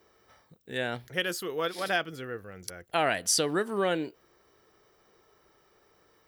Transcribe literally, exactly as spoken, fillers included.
Yeah. Hit us with what what happens in River Run, Zach? All right, so River Run,